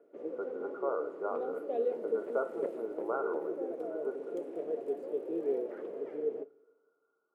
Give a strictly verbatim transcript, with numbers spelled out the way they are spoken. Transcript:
such as a car or a jogger, as acceptance moves laterally into the distance.